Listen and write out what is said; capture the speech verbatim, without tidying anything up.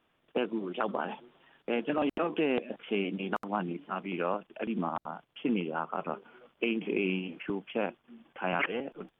တဲ့ကူရောက်ပါတယ်အဲကျွန်တော်ရောက်တဲ့အချိန်နေတော့ကနေစပြီးတော့အဲ့ဒီမှာဖြစ်နေတာကတော့အိမ်အိမ်ဖြိုဖျက်ထားရတယ်